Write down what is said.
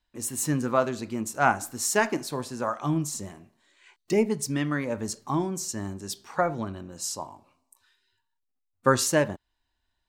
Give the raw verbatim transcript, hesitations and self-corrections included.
is the sins of others against us. The second source is our own sin. David's memory of his own sins is prevalent in this psalm. Verse seven,